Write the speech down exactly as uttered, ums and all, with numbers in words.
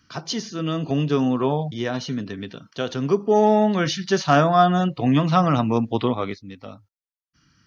같이 쓰는 공정으로 이해하시면 됩니다. 자, 전극봉을 실제 사용하는 동영상을 한번 보도록 하겠습니다.